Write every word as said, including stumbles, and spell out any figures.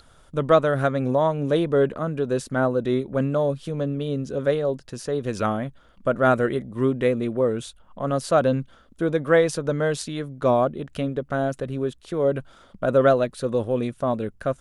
The brother having long laboured under this malady, when no human means availed to save his eye, but rather it grew daily worse, on a sudden, through the grace of the mercy of God, it came to pass that he was cured by the relics of the Holy Father Cuthbert.